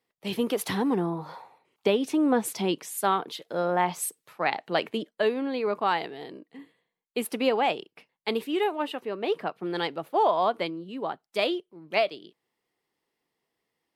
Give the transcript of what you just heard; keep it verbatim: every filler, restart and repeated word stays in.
they think it's terminal. Dating must take such less prep. Like, the only requirement is to be awake. And if you don't wash off your makeup from the night before, then you are date ready.